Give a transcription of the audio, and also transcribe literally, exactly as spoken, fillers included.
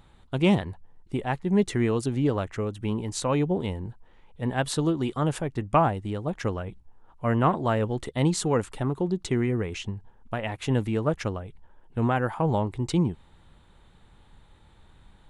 Again, the active materials of the electrodes being insoluble in and absolutely unaffected by the electrolyte are not liable to any sort of chemical deterioration by action of the electrolyte, no matter how long continued.